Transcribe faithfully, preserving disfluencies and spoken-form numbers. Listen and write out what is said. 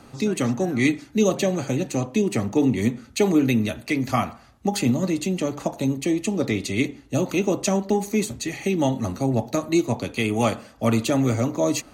雕像公園，呢個將會係一座雕像公園，將會令人驚嘆。目前我哋正在確定最終嘅地址，有幾個州都非常之希望能夠獲得呢個嘅機會，我哋將會響該